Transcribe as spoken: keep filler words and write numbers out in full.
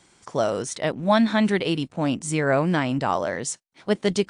closed at one hundred eighty point zero nine dollars, with the decline